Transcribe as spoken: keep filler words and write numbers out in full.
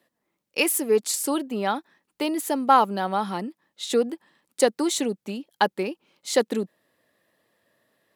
ਇਸ ਵਿੱਚ ਸੁਰ ਦੀਆਂ ਤਿੰਨ ਸੰਭਾਵਨਾਵਾਂ ਹਨ ਸ਼ੁੱਧ, ਚਤੁਸ਼ਰੁਤੀ ਅਤੇ ਸ਼ਤਰੂਤੀ।